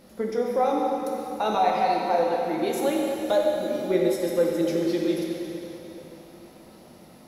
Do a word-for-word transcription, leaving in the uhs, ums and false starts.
printer from. Um, I hadn't filed it previously, but when this display was introduced, we just